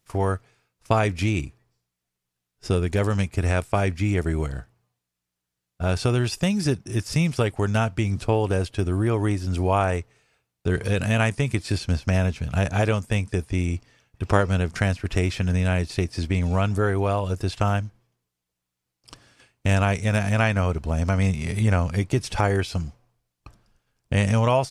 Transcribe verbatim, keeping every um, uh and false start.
for five G, so the government could have five G everywhere. Uh, so there's things that it seems like we're not being told as to the real reasons why there, and, and I think it's just mismanagement. I, I don't think that the Department of Transportation in the United States is being run very well at this time. And I and I, and I know who to blame. I mean, you know, it gets tiresome. And, and what also